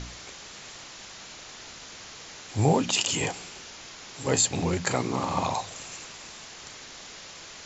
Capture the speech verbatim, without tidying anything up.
мультики восьмой канал